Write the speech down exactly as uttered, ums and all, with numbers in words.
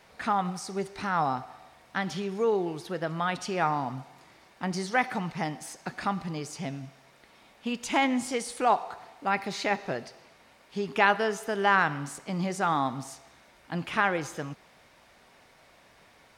comes with power, and he rules with a mighty arm, and his recompense accompanies him. He tends his flock like a shepherd. He gathers the lambs in his arms and carries them